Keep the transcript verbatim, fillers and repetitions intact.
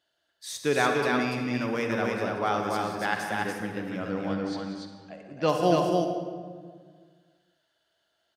stood out to me in a way that I was like, wow, this is vastly different than the other ones. The whole, whole